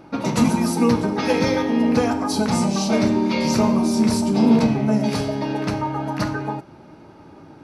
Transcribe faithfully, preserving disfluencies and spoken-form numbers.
Dies nur dem Leben, der Zwischenschritt, die Sonne siehst du nicht.